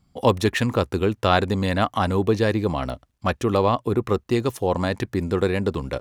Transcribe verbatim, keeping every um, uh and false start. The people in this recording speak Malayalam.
ഒബ്ജക്ഷൻ കത്തുകൾ താരതമ്യേന അനൗപചാരികമാണ്, മറ്റുള്ളവ ഒരു പ്രത്യേക ഫോർമാറ്റ് പിന്തുടരേണ്ടതുണ്ട്.